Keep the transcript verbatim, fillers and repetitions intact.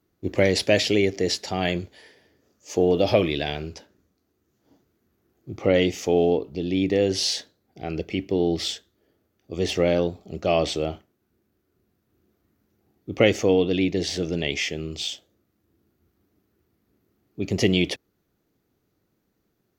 We pray especially at this time for the Holy Land. We pray for the leaders and the peoples of Israel and Gaza. We pray for the leaders of the nations. We continue to